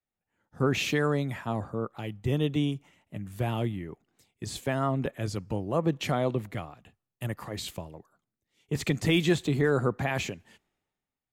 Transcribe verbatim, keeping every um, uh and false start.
her sharing how her identity and value is found as a beloved child of God and a Christ follower. It's contagious to hear her passion